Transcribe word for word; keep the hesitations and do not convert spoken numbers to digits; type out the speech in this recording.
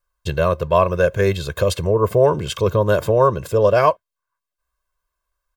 And down at the bottom of that page is a custom order form. Just click on that form and fill it out.